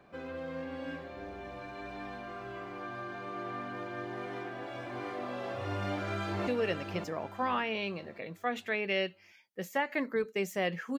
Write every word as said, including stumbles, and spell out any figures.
Do it, and the kids are all crying and they're getting frustrated. The second group, they said, who